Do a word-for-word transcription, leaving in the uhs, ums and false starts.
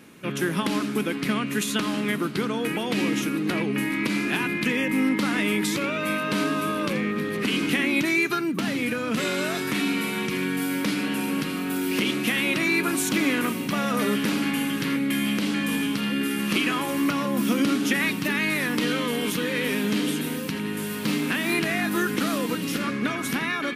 Felt your heart with a country song every good old boy should know. I didn't think so. He can't even bait a hook. He can't even skin a bug. He don't know who Jack Daniels is. Ain't ever drove a truck, knows how to